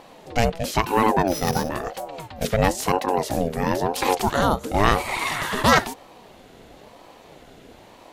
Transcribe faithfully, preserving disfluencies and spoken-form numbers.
Danke, sag mal aber nicht selber nach. Ich bin das Zentrum des Universums, hast du auch, ja?